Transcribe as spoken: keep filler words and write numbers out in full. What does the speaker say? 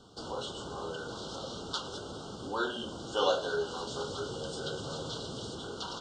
Questions from others. Uh, where do you feel like there is room for improvement?